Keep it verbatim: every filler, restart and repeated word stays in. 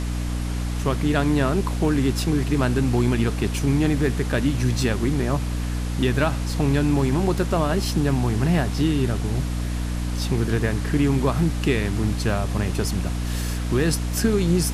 중학교 일 학년 콜릭의 친구들끼리 만든 모임을 이렇게 중년이 될 때까지 유지하고 있네요. 얘들아, 송년 모임은 못했다만 신년 모임은 해야지 라고 친구들에 대한 그리움과 함께 문자 보내주셨습니다. 웨스트 이스트